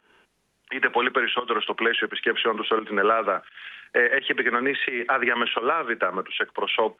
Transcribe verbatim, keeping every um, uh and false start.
είτε πολύ περισσότερο στο πλαίσιο επισκέψεων του σε όλη την Ελλάδα, έχει επικοινωνήσει αδιαμεσολάβητα με τους εκπροσώπους